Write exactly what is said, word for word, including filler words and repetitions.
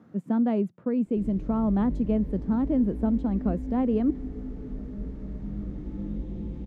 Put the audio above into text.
for Sunday's pre-season trial match against the Titans at Sunshine Coast Stadium.